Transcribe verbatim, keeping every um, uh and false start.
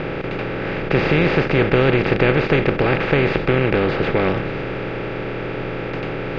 Disease has the ability to devastate the black-faced spoonbills as well.